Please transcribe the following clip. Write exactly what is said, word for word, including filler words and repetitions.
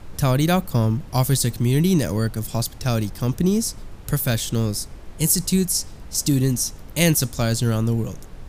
Hospitality dot com offers a community network of hospitality companies, professionals, institutes, students, and suppliers around the world.